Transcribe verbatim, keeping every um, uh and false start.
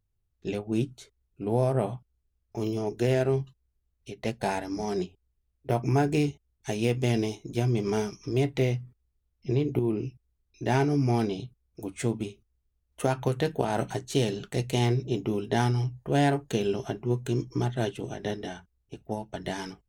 liwic lworo onyo gero i te kare moni dok magi aye bene jami ma mitte ni dul dano moni gucubi cwako tekwaro acel keken i dul dano twero kelo adwoki maraco adada i kwo pa dano.